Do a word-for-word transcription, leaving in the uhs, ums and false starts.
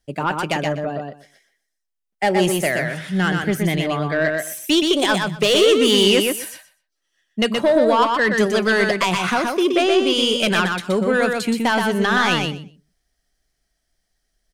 they got, got together, together, but at, at least, least they're not in prison any longer. Speaking, Speaking of, of babies, Nicole, Nicole Walker, Walker delivered a healthy baby in October of two thousand nine.